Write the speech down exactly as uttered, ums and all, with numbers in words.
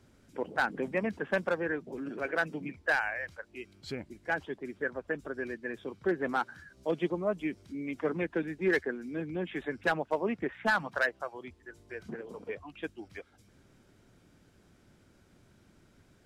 importante. Ovviamente sempre avere la grande umiltà, eh, perché sì. il calcio ti riserva sempre delle, delle sorprese, ma oggi come oggi mi permetto di dire che noi, noi ci sentiamo favoriti e siamo tra i favoriti del, del, dell'Europeo, non c'è dubbio.